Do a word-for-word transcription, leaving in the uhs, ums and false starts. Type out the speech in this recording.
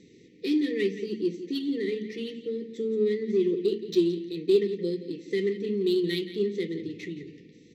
N R I C is T nine three four two one zero eight J and date of birth is seventeenth May nineteen seventy-three.